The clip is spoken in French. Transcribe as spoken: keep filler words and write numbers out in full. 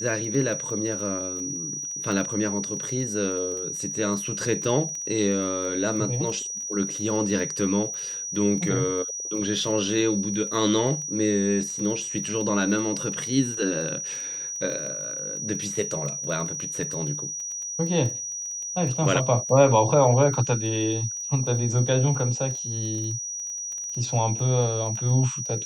C'est arrivé la première, euh, enfin la première entreprise, euh, c'était un sous-traitant et euh, là OK. maintenant je suis pour le client directement. Donc, OK. euh, donc j'ai changé au bout de un an, mais sinon je suis toujours dans la même entreprise euh, euh, depuis sept ans là. Ouais, un peu plus de sept ans du coup. OK. Ah putain, Voilà. sympa. Ouais, bon après, en vrai, quand t'as des, quand t'as des occasions comme ça qui, qui sont un peu, euh, un peu ouf, où t'as